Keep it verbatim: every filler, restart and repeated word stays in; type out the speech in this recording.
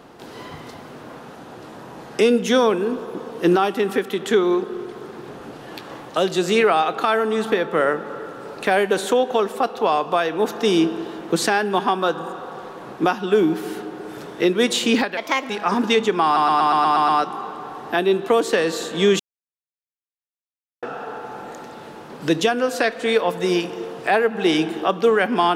In June in nineteen fifty-two, Al Jazeera, a Cairo newspaper, carried a so-called fatwa by Mufti Hussain Muhammad Mahloof, in which he had attacked the Ahmadiyya Jamaat and in process used. The General Secretary of the Arab League, Abdul Rahman